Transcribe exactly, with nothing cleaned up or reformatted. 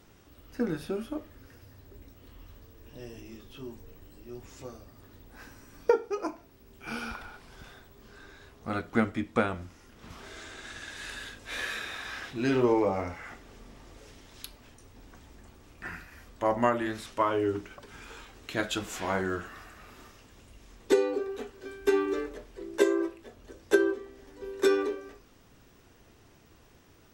Tu l'es sûr, ça? Hey, YouTube, you fuck. Voilà, Grumpy Pam. Little uh, Bob Marley inspired Catch a Fire.